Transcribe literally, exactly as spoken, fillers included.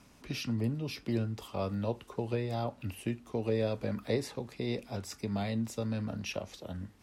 Olympischen Winterspielen traten Nordkorea und Südkorea beim Eishockey als gemeinsame Mannschaft an.